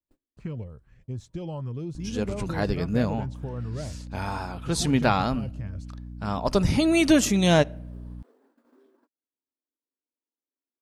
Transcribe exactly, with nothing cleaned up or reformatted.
주제로 좀 가야 되겠네요. 아, 그렇습니다. 아, 어떤 행위도 중요한